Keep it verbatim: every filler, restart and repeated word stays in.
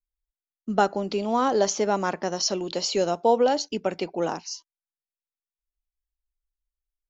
Va continuar la seva marca de salutació de pobles i particulars.